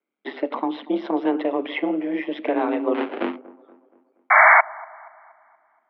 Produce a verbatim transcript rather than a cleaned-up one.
s'est transmis sans interruption du jusqu'à la Révolution.